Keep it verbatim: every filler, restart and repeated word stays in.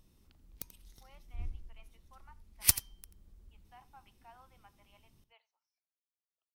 Puede tener diferentes formas y tamaños, y estar fabricado de materiales diversos.